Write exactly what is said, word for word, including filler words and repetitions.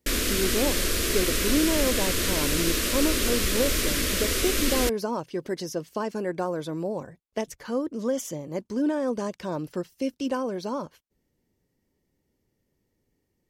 To enjoy, go to Blue Nile dot com and use promo code LISTEN to get fifty dollars off your purchase of five hundred dollars or more. That's code LISTEN at Blue Nile dot com for fifty dollars off.